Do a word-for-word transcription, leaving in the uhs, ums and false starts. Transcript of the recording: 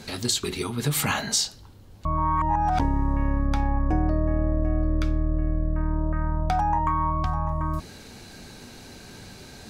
share this video with your friends.